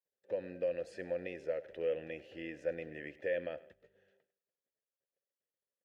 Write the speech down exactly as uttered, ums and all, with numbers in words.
kom donosimo niz aktuelnih i zanimljivih tema.